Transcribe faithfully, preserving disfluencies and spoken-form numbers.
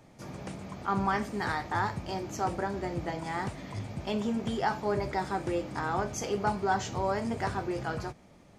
a month na ata, and sobrang ganda niya. And hindi ako nagkaka-breakout. Sa ibang blush on, nagkaka-breakout ako.